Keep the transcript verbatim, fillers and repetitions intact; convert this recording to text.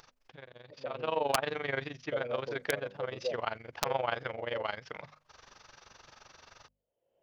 嗯，小时候我玩什么游戏基本都是跟着他们一起玩的，他们玩什么我也玩什么。